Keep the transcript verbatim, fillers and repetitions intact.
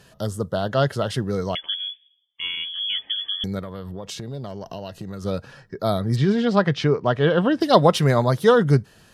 as the bad guy, because I actually really like that I've ever watched him in. I, I like him as a um, he's usually just like a chill, like everything I watch him in, I'm like, you're a good